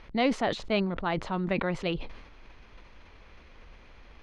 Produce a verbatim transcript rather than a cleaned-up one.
"No such thing," replied Tom vigorously.